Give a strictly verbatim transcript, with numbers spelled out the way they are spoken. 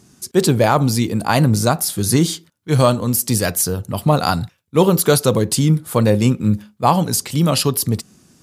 Bitte werben Sie in einem Satz für sich. Wir hören uns die Sätze nochmal an. Lorenz Göster-Beutin von der Linken. Warum ist Klimaschutz mit